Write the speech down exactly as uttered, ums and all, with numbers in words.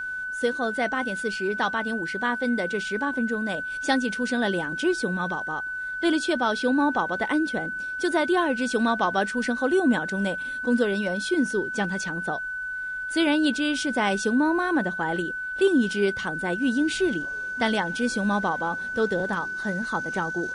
随后在八点四十到八点五十八分的这十八分钟内，相继出生了两只熊猫宝宝。为了确保熊猫宝宝的安全，就在第二只熊猫宝宝出生后六秒钟内，工作人员迅速将它抢走。虽然一只是在熊猫妈妈的怀里，另一只躺在育婴室里，但两只熊猫宝宝都得到很好的照顾。